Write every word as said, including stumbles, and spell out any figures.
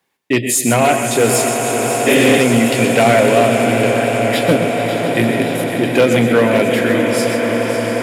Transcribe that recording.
It's not just anything you can dial up either. It it it doesn't grow on trees.